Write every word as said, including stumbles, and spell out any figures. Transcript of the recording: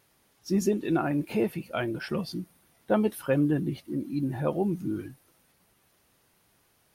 Sie sind in einen Käfig eingeschlossen, damit Fremde nicht in ihnen herumwühlen.